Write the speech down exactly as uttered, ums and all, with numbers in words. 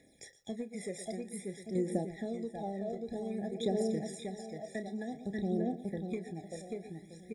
of existence is upheld upon the plane of justice and not upon forgiveness.